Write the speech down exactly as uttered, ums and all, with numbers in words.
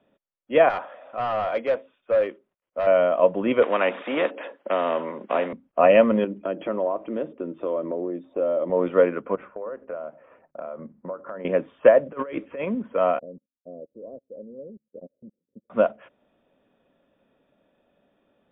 Yeah, uh, I guess I, uh, I'll believe it when I see it. Um, I'm I am an eternal optimist, and so I'm always uh, I'm always ready to push for it. Uh, um, Mark Carney has said the right things uh, uh, to us, anyways. Uh,